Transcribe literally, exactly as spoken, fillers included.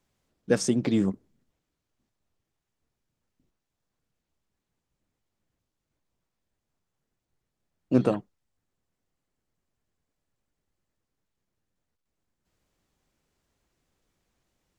Deve ser incrível. Então,